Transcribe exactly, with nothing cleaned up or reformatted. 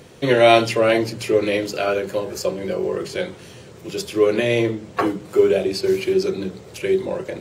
around trying to throw names out and come up with something that works, and we'll just throw a name, do GoDaddy searches and the trademark, and